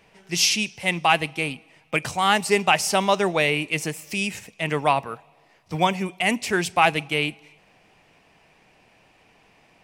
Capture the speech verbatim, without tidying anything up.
the sheep pen by the gate, but climbs in by some other way is a thief and a robber. The one who enters by the gate